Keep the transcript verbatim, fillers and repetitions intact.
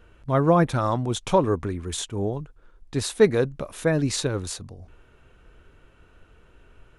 My right arm was tolerably restored, disfigured but fairly serviceable.